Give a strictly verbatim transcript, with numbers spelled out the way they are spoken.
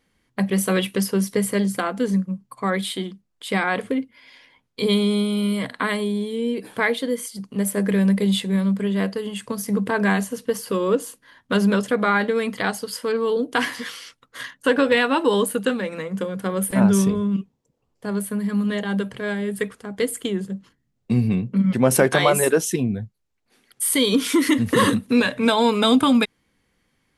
Aí precisava de pessoas especializadas em corte de árvore. E aí, parte desse, dessa grana que a gente ganhou no projeto, a gente conseguiu pagar essas pessoas, mas o meu trabalho, entre aspas, foi voluntário. Só que eu ganhava bolsa também, né? Então eu tava Ah, sim. sendo, tava sendo remunerada para executar a pesquisa. Uhum. Hum, De uma certa Mas, maneira, sim, né? sim, N- não, não tão bem.